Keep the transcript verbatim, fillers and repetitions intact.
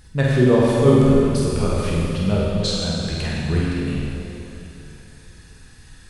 Nechludoff opened the perfumed note and began reading.